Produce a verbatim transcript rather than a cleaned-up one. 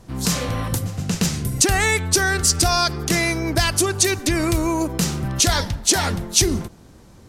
Take turns talking, that's what you do. Chug, chug, chew.